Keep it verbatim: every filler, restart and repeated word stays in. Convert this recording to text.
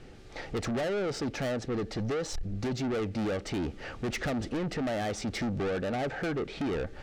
It's wirelessly transmitted to this DigiWave D L T, which comes into my I C two board, and I've heard it here